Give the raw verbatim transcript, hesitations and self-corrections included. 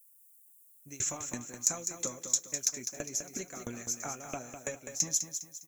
Difonen als auditors els criteris aplicables a l'hora de fer les inscripcions.